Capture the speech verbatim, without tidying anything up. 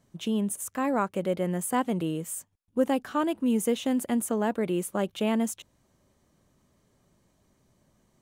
jeans skyrocketed in the seventies, with iconic musicians and celebrities like Janis